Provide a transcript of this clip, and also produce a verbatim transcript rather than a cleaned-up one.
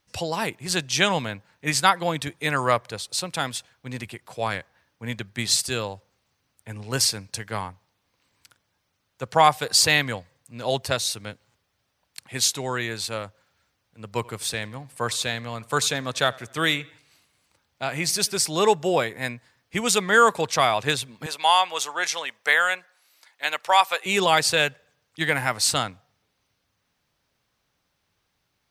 polite. He's a gentleman, and he's not going to interrupt us. Sometimes we need to get quiet. We need to be still and listen to God. The prophet Samuel in the Old Testament, his story is uh, in the book of Samuel, First Samuel. In First Samuel chapter three, uh, he's just this little boy, and he was a miracle child. His, his mom was originally barren, and the prophet Eli said, "You're going to have a son."